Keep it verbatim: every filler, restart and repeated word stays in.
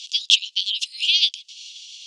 They'll drop out of her head.